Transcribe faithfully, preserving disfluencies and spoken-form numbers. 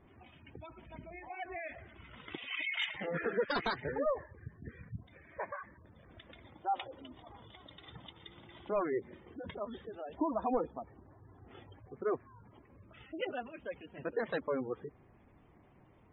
Prawie. Kurwa, hamulec spadł. Utrów. Nie, no, włóż tak się. To też powiem włosy.